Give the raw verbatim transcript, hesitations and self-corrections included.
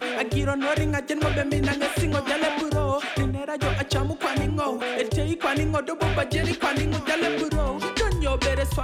Agiro nori ngajen mobe mina ngesingo jale buro. Ninera yo achamu kwa ningo. Etei kwa ningo dobo bajeri kwa ningo jale buro. Don't yo beres